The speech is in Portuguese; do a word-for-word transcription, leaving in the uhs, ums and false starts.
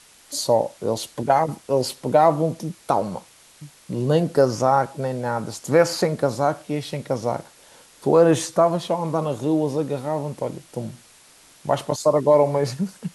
Só, eles pegavam, eles pegavam tipo, toma, nem casaco, nem nada. Se estivesse sem casaco, ias sem casaco. Tu eras, estavas só a andar na rua, eles agarravam-te, olha, tu vais passar agora um mês.